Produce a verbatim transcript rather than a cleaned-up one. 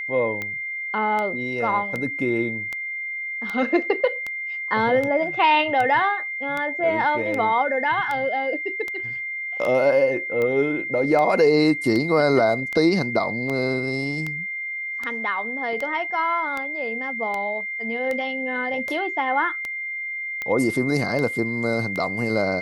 Vâng. Ờ Như à, còn Thám Tử Kiên. ờ Lê Tấn Khang đồ đó, ờ, xe ôm đi Ok. bộ đồ đó. Ừ ừ. ờ, ừ, Đổi gió đi, chuyển qua làm tí hành động ờ, Hành động thì tôi thấy có ờ, cái gì Marvel hình như đang ờ, đang chiếu hay sao á. Ủa gì, phim Lý Hải là phim ờ, hành động hay là